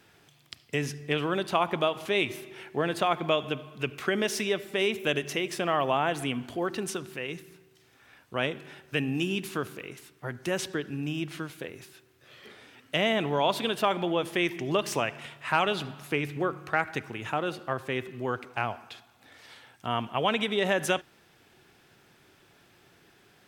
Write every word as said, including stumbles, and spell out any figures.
is, is we're going to talk about faith. We're going to talk about the, the primacy of faith that it takes in our lives, the importance of faith, right? The need for faith, our desperate need for faith. And we're also going to talk about what faith looks like. How does faith work practically? How does our faith work out? Um, I want to give you a heads up.